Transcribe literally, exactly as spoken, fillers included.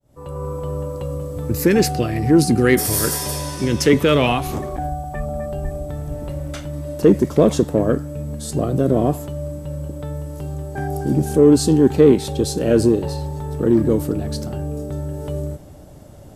And finish playing. Here's the great part. I'm going to take that off. Take the clutch apart. Slide that off. You can throw this in your case just as is. It's ready to go for next time.